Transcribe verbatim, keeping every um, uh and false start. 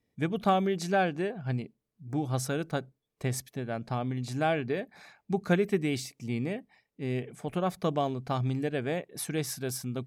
Ve bu tamirciler de hani bu hasarı ta- tespit eden tamirciler de bu kalite değişikliğini e, fotoğraf tabanlı tahminlere ve süreç sırasında